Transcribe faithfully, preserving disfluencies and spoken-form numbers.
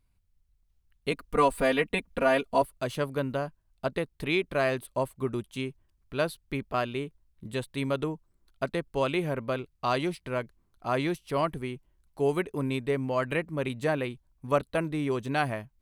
ਇੱਕ prophylactic trial of ashwagandha ਅਤੇ three trials of guduchi plus pippali, yashtimadhu ਅਤੇ ਪੌਲੀਹਰਬਲ ਆਯੁਸ਼ ਡਰੱਗ ਆਯੁਸ਼ ਚੋਂਹਠ ਵੀ ਕੋਵਿਡ ਉੱਨੀ ਦੇ ਮੌਡਰੇਟ ਮਰੀਜ਼ਾਂ ਲਈ ਵਰਤਣ ਦੀ ਯੋਜਨਾ ਹੈ।